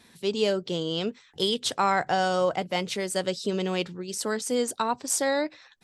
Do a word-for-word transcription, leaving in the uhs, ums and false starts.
video game, H R O Adventures of a Humanoid Resources Officer.